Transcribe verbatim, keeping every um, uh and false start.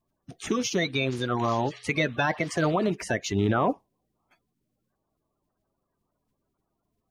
two straight games in a row to get back into the winning section, you know?